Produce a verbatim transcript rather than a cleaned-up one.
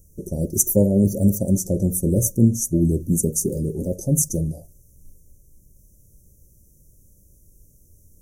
Pride ist vorrangig eine Veranstaltung für Lesben, Schwule, Bisexuelle oder Transgender.